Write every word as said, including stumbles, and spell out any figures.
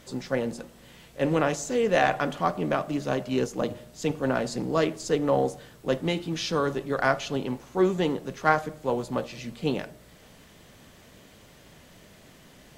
in transit. And when I say that, I'm talking about these ideas like synchronizing light signals, like making sure that you're actually improving the traffic flow as much as you can.